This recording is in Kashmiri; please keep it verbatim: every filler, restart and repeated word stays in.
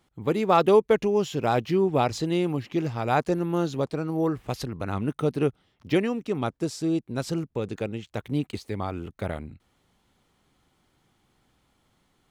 ؤری وادو پٮ۪ٹھٕ اوس راجیٖو وارسٕنے مُشکِل حالاتن منٛز وترن وول فصل بناونہٕ خٲطرٕ جنیوم کہِ مدتہٕ سۭتۍ نسل پٲدٕ کرنٕچ تکنیک استعمال کران۔